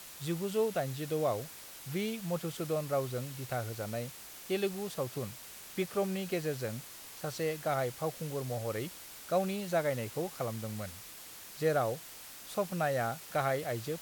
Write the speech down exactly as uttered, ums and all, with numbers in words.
जिगुजौ दाइनजिद' आव वी. मधुसूदन रावजों दिथा होजानाय तेलुगु सावथुन विक्रमनि गेजेरजों सासे गाहाय फावखुंगुर महरै गावनि जागायनायखौ खालामदोंमोन, जेराव श'भनाया गाहाय आइजो